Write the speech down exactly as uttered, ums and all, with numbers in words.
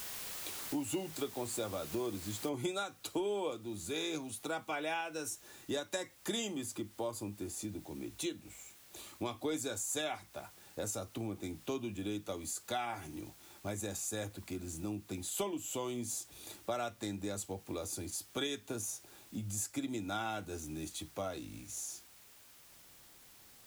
Os ultraconservadores estão rindo à toa dos erros, trapalhadas e até crimes que possam ter sido cometidos. Uma coisa é certa, essa turma tem todo o direito ao escárnio, mas é certo que eles não têm soluções para atender as populações pretas e discriminadas neste país.